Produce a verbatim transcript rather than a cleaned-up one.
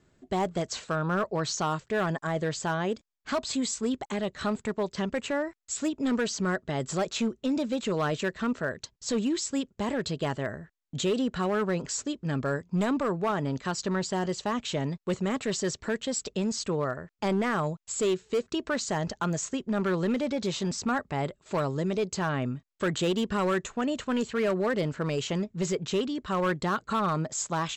Bed that's firmer or softer on either side helps you sleep at a comfortable temperature. Sleep Number smart beds let you individualize your comfort, so you sleep better together. J D Power ranks Sleep Number number one in customer satisfaction with mattresses purchased in-store. And now, save fifty percent on the Sleep Number limited edition smart bed for a limited time. For J D Power twenty twenty-three award information, visit j d power dot com slash